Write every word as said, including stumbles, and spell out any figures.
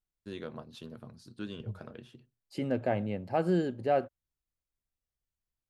是一个蛮新的方式，最近有看到一些新的概念，它是比较